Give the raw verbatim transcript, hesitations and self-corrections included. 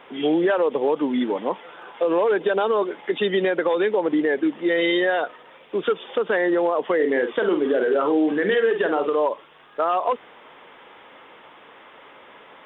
မူရတော့သဘောတူပြီးပေါ့နော်အဲ့တော့ကျန်တော့ကချင်ပြည်နယ်တကောင်စင်းကော်မတီနဲ့သူ K I A ကသူဆက်ဆံရေးရုံးအဖွဲ့နဲ့ဆက်လုပ်နေကြတယ်ဗျာဟိုနည်းနည်းပဲကျန်တာဆိုတော့ဒါ